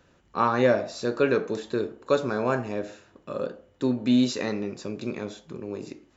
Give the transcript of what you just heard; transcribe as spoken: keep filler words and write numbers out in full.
ah ya circle the poster because my one have uh two bees and something else don't know what is it